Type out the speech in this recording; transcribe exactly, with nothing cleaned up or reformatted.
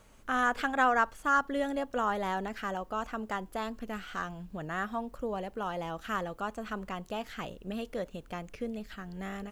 ทางเรารับทราบเรื่องเรียบร้อยแล้วนะคะแล้วก็ทำการแจ้งไปทางหัวหน้าห้องครัวเรียบร้อยแล้วค่ะแล้วก็จะทำการแก้ไขไม่ให้เกิดเหตุการณ์ขึ้นในครั้งหน้านะคะ